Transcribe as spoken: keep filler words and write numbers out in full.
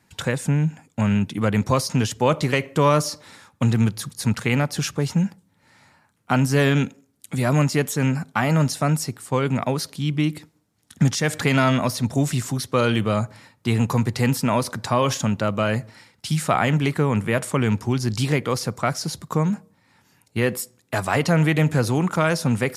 treffen und über den Posten des Sportdirektors und in Bezug zum Trainer zu sprechen. Anselm, wir haben uns jetzt in einundzwanzig Folgen ausgiebig mit Cheftrainern aus dem Profifußball über deren Kompetenzen ausgetauscht und dabei tiefe Einblicke und wertvolle Impulse direkt aus der Praxis bekommen. Jetzt erweitern wir den Personenkreis und wechseln